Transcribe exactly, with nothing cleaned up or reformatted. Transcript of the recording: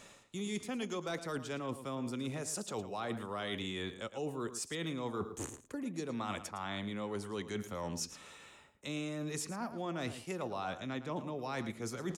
You, you tend to go back to Argento films, and he has such a wide variety, uh, over spanning over a pretty good amount of time, you know, it was really good films. And it's not one I hit a lot, and I don't know why, because every